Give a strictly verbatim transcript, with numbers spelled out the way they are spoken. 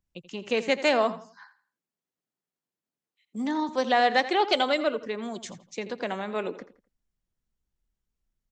¿Qué, qué se te va? No, pues la verdad creo que no me involucré mucho. Siento que no me involucré.